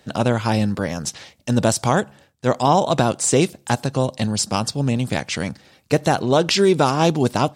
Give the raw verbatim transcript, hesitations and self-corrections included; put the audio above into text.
and other high-end brands. And the best part? They're all about safe, ethical, and responsible manufacturing. Get that luxury vibe without